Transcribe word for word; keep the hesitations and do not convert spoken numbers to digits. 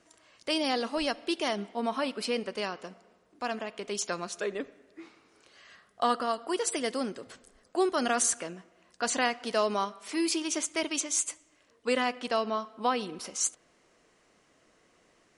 Teine jälle hoiab pigem oma haigusi enda teada. Parem rääkida teiste omast, on ju. Aga kuidas teile tundub? Kumb on raskem? Kas rääkida oma füüsilisest tervisest või rääkida oma vaimsest?